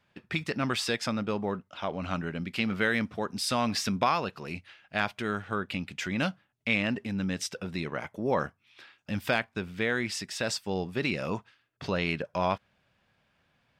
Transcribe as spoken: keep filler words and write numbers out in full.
It peaked at number six on the Billboard Hot one hundred and became a very important song symbolically after Hurricane Katrina and in the midst of the Iraq War. In fact, the very successful video played off